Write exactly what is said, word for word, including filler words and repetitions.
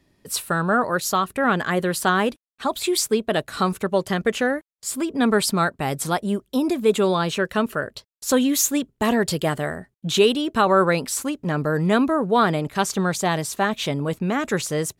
It's firmer or softer on either side, helps you sleep at a comfortable temperature. Sleep Number smart beds let you individualize your comfort, so you sleep better together. J D Power ranks Sleep Number number one in customer satisfaction with mattresses